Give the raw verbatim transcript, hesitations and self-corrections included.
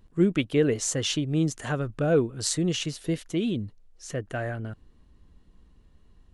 Ruby Gillis says she means to have a beau as soon as she's fifteen, said Diana.